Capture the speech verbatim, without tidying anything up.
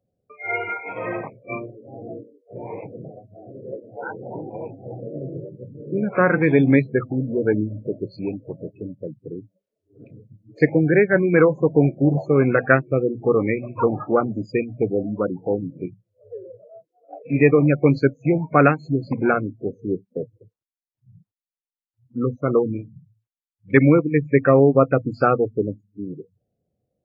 Una tarde del mes de julio de mil setecientos ochenta y tres, se congrega numeroso concurso en la casa del coronel don Juan Vicente Bolívar y Ponte, y de doña Concepción Palacios y Blanco, su esposa. Los salones, de muebles de caoba tapizados en oscuro,